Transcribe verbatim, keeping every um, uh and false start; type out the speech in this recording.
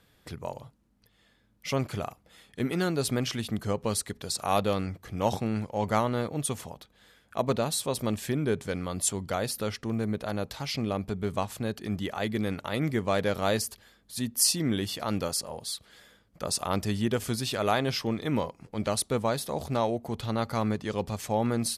Mittelbauer. Schon klar, im Innern des menschlichen Körpers gibt es Adern, Knochen, Organe und so fort. Aber das, was man findet, wenn man zur Geisterstunde mit einer Taschenlampe bewaffnet in die eigenen Eingeweide reist, sieht ziemlich anders aus. Das ahnte jeder für sich alleine schon immer, und das beweist auch Naoko Tanaka mit ihrer Performance,